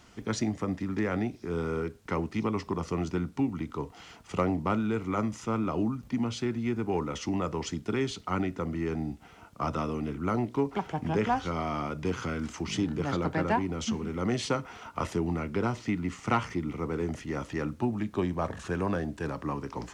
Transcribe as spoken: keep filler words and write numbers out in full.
casi infantil de Annie eh, cautiva los corazones del público. Frank Butler lanza la última serie de bolas, una, dos y tres. Annie también ha dado en el blanco, plas, plas, plas, deja, deja el fusil, deja la, la carabina sobre la mesa, hace una grácil y frágil reverencia hacia el público y Barcelona entera aplaude con fuerza.